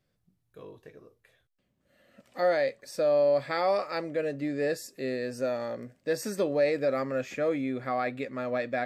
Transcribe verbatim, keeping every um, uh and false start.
go take a look. Alright, so how I'm going to do this is, um, this is the way that I'm going to show you how I get my white background.